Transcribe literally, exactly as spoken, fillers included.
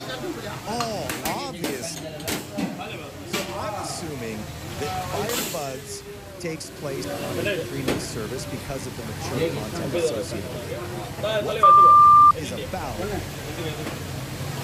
Oh, obvious. So I'm assuming that Firebuds takes place on a streaming service because of the mature content associated with it. What is about